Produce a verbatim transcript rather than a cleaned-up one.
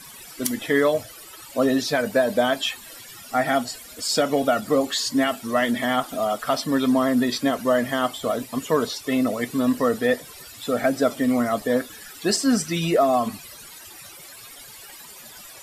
the material. Well, I just had a bad batch. I have several that broke, snapped right in half. Uh, customers of mine, they snapped right in half, so I, I'm sort of staying away from them for a bit. So heads up to anyone out there. This is the um,